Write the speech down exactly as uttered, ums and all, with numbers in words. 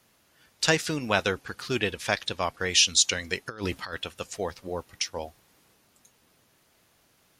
Typhoon weather precluded effective operations during the early part of the Fourth War Patrol.